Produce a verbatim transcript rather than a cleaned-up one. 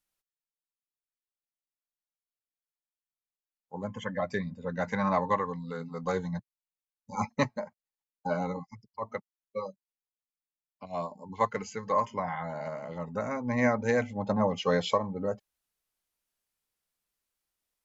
والله انت شجعتني، انت شجعتني ان انا بجرب ال- الدايفنج. انا بفكر اه بفكر الصيف ده اطلع آه، غردقه، ان هي هي في المتناول شويه، الشرم دلوقتي